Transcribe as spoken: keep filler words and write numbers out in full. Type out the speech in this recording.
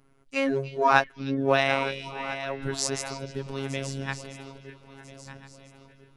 In what way? Persisted the bibliomaniac.